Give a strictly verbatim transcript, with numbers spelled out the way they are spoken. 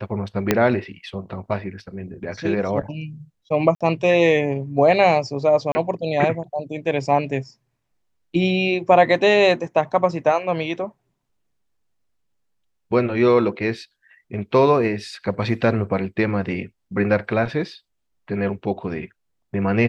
plataformas tan virales y son tan fáciles también de, de Sí, acceder son, ahora. son bastante buenas, o sea, son oportunidades bastante interesantes. ¿Y para qué te, te estás capacitando, amiguito? Bueno, yo lo que es en todo es capacitarme para el tema de brindar clases, tener un poco de, de manejo